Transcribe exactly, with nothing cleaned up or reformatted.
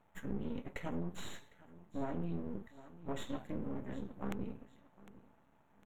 For me, accounts, mining was nothing more than mining.